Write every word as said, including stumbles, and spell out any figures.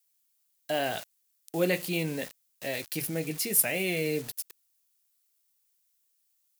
آه ولكن آه كيف ما قلتي صعيب